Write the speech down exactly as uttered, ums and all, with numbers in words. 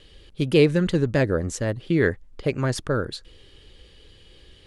He gave them to the beggar and said, "Here, take my spurs."